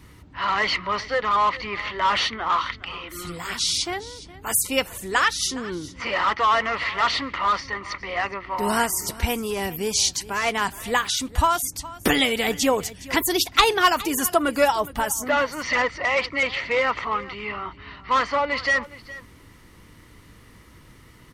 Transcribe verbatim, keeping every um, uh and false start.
Ja, ich musste da auf die Flaschen Acht geben. Flaschen? Was für Flaschen? Sie hatte eine Flaschenpost ins Meer geworfen. Du hast Penny erwischt bei einer Flaschenpost? Blöder Idiot. Kannst du nicht einmal auf dieses dumme Gör aufpassen? Das ist jetzt echt nicht fair von dir. Was soll ich denn...